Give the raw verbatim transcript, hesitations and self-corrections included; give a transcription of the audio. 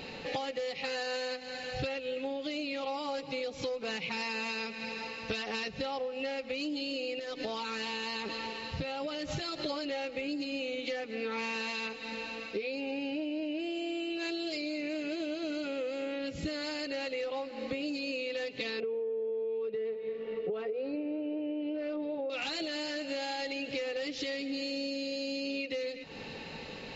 قدحا فالمغيرات صبحا فأثرن به نقعا فوسطن به جمعا إن الإنسان لربه لكنود وإنه على ذلك لشهيد